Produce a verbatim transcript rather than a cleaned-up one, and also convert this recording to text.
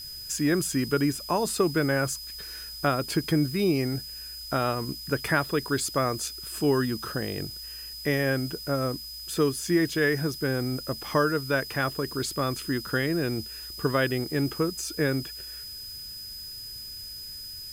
C M C, but he's also been asked uh, to convene um, the Catholic response for Ukraine. And uh, so C H A has been a part of that Catholic response for Ukraine and providing inputs. And